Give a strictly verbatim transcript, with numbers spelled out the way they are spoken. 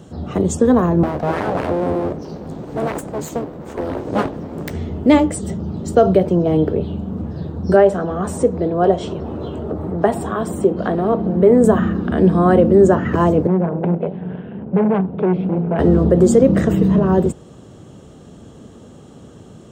هنشتغل على الموضوع next stop getting angry guys. انا معصب من ولا شيء، بس عصب انا بنزح نهاري، بنزح حالي، بنزح مودي، بنزح كل شيء، فانه بدي اجرب خفف هالعادة.